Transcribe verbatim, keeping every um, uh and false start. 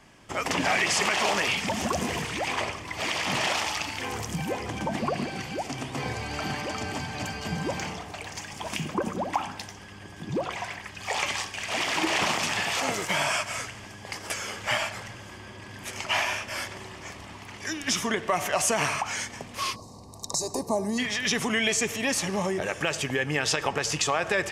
Allez, c'est ma tournée. Je voulais pas faire ça. C'était pas lui. J'ai voulu le laisser filer seulement. À la place, tu lui as mis un sac en plastique sur la tête.